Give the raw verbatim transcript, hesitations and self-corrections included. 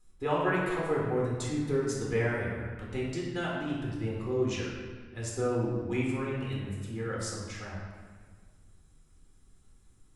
They already covered more than two-thirds of the barrier, but they did not leap into the enclosure, as though wavering in fear of some trap.